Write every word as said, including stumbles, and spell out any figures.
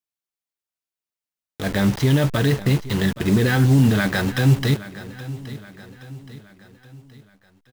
La canción aparece en el primer álbum de la cantante,